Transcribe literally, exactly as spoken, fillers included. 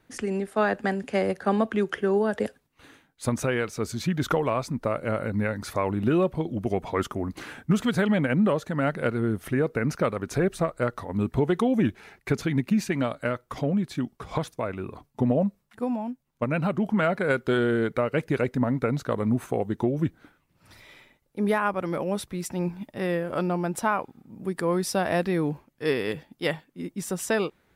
linje for, at man kan komme og blive klogere der. Sådan sagde altså Cecilie Skov Larsen, der er ernæringsfaglig leder på Ubberup Højskole. Nu skal vi tale med en anden, der også kan mærke, at flere danskere, der vil tabe sig, er kommet på Wegovy. Katrine Giesinger er kognitiv kostvejleder. Godmorgen. Godmorgen. Hvordan har du kunnet mærke, at øh, der er rigtig, rigtig mange danskere, der nu får Wegovy? Jamen, jeg arbejder med overspisning, øh, og når man tager Wegovy, så er det jo øh, ja, i, i sig selv